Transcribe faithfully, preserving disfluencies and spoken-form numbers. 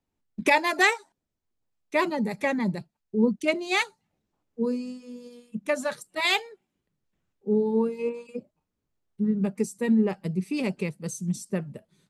كندا كندا كندا وكينيا وكازاخستان وباكستان، لا دي فيها كاف بس مش تبدأ.